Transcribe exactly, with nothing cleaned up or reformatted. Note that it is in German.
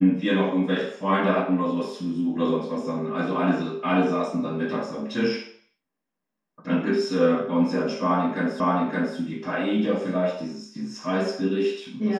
wir noch irgendwelche Freunde hatten oder sowas zu Besuch oder sonst was dann. Also alle, alle saßen dann mittags am Tisch. Dann gibt es äh, bei uns ja in Spanien, kennst, Spanien kennst du die Paella vielleicht, dieses, dieses Reisgericht, was